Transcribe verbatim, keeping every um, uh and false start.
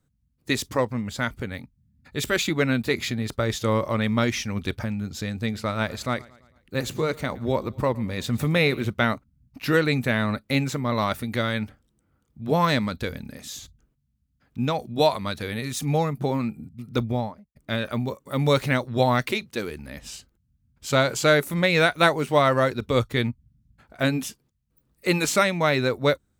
this problem was happening, especially when an addiction is based on, on emotional dependency and things like that. It's like, let's work out what the problem is. And for me, it was about drilling down into my life and going, why am I doing this? Not what am I doing. It's more important the why, and, and, and working out why I keep doing this. So so for me, that, that was why I wrote the book. And and in the same way that